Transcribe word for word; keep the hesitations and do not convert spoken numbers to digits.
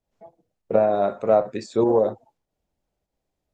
para para a pessoa.